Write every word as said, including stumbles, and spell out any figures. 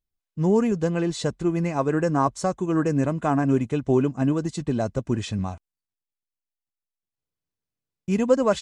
നൂറ് യുദ്ധങ്ങളിൽ ശത്രുവിനെ അവരുടെ നാപ്സാക്കുകളുടെ നിറം കാണാൻ ഒരിക്കൽ പോലും അനുവദിച്ചിട്ടില്ലാത്ത പുരുഷന്മാർ. ഇരുപത് വർഷം